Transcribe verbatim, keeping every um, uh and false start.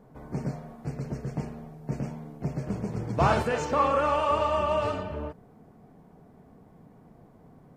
ورزشکاران